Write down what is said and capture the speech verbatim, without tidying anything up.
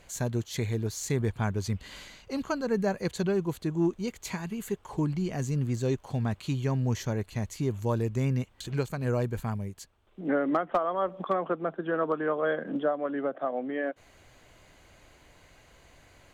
صد و چهل و سه بپردازیم. امکان داره در ابتدای گفتگو یک تعریف کلی از این ویزای کمکی یا مشارکتی والدین لطفاً ارائه بفرمایید. من سلام عرض می‌کنم خدمت جناب علی آقای جمالی و تمامی